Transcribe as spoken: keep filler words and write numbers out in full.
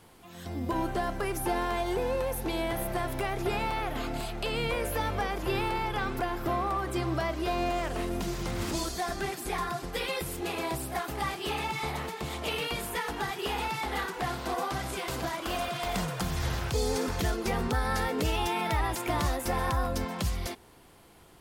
Будто бы взяли с места в карьер, и за барьером проходим барьер. Будто бы взял ты с места в карьер, и за барьером проходишь барьер. Утром я маме рассказал.